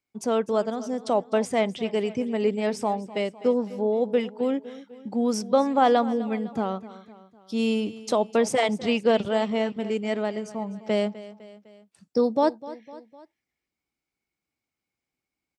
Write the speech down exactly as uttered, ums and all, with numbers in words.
Concert हुआ था ना, उसने चॉपर से एंट्री करी थी मिलीनियर सॉन्ग पे, तो वो बिल्कुल गूज़बम्प वाला मोमेंट था कि चॉपर से एंट्री कर रहा है मिलीनियर वाले सॉन्ग पे। तो बहुत